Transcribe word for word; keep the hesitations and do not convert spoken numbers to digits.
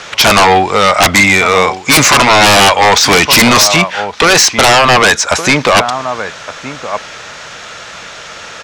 občanov, aby informovala o svojej činnosti, to je správna vec a s týmto